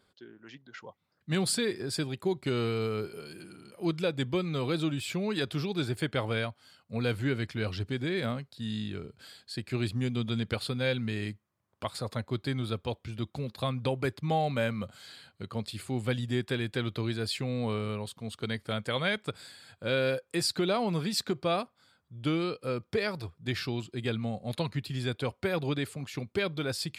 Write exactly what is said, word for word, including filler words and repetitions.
de logique de choix. Mais on sait, Cédrico, que euh, au-delà des bonnes résolutions, il y a toujours des effets pervers. On l'a vu avec le R G P D, hein, qui euh, sécurise mieux nos données personnelles, mais par certains côtés nous apporte plus de contraintes, d'embêtement même, euh, quand il faut valider telle et telle autorisation euh, lorsqu'on se connecte à Internet. Euh, est-ce que là, on ne risque pas de euh, perdre des choses également en tant qu'utilisateur, perdre des fonctions, perdre de la sécurité